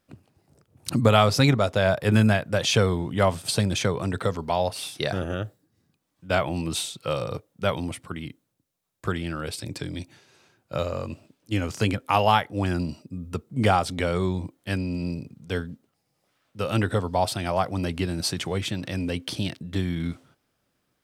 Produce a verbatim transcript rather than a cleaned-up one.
But I was thinking about that, and then that that show, y'all have seen the show Undercover Boss? Yeah, uh-huh. that one was uh, that one was pretty pretty interesting to me. Um, you know, thinking I like when the guys go and they're the undercover boss thing. I like when they get in a situation and they can't do